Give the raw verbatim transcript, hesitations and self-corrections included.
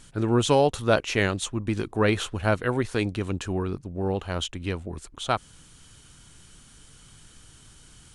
And the result of that chance would be that Grace would have everything given to her that the world has to give worth accepting.